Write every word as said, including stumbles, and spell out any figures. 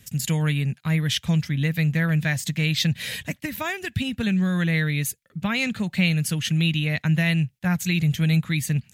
story in Irish Country Living, their investigation. Like, they found that people in rural areas buying cocaine on social media, and then that's leading to an increase in